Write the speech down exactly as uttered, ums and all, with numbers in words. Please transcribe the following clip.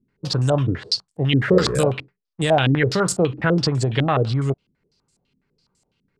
to numbers. In your first oh, yeah. book, yeah, in your first book, Counting to God, you